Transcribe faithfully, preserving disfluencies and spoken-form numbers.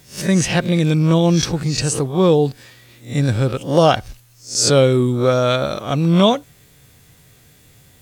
things happening in the non-talking Tesla world in the Herbert life. So uh, I'm not